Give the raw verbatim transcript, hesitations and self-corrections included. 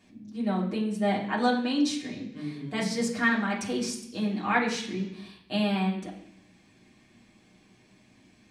you know, things that I love mainstream. Mm-hmm. That's just kind of my taste in artistry. And